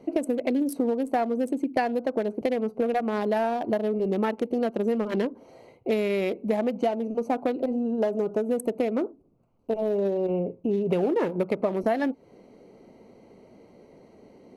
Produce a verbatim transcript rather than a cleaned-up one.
que es el insumo que estábamos necesitando. ¿Te acuerdas que tenemos programada la, la reunión de marketing la otra semana? Eh, déjame, ya mismo saco el, el, las notas de este tema eh, y de una, lo que podamos adelantar.